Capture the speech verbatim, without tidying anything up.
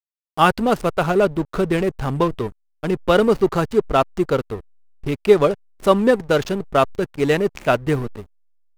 आत्मा स्वतःला दुःख देणे थांबवतो आणि परमसुखाची प्राप्ती करतो, हे केवळ सम्यक दर्शन प्राप्त केल्यानेच साध्य होते.